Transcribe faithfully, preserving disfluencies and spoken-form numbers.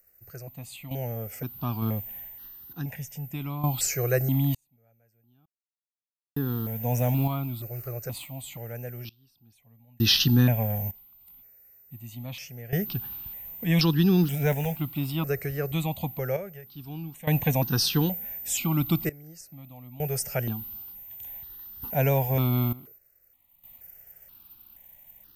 Une présentation euh, faite par euh, Anne-Christine Taylor sur l'animisme amazonien. Euh, dans un mois, nous aurons une présentation sur l'analogisme et sur le monde des chimères euh, et des images chimériques. Et aujourd'hui, nous, nous avons donc le plaisir d'accueillir deux anthropologues qui vont nous faire une présentation sur le totémisme dans le monde australien. Alors, euh,